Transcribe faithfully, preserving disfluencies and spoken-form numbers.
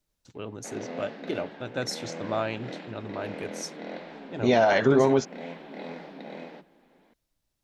illnesses, but you know that that's just the mind. You know, the mind gets, you know. Yeah, everyone was